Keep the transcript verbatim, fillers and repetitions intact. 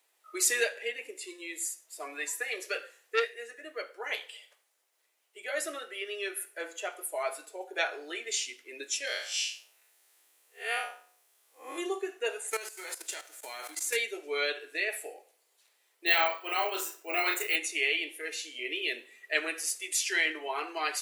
we see that Peter continues some of these themes, but there, there's a bit of a break. He goes on at the beginning of, of chapter five to talk about leadership in the church. Now, when we look at the first verse of chapter five, we see the word therefore. Now, when I was when I went to N T E in first year uni and, and went to did Strand one, my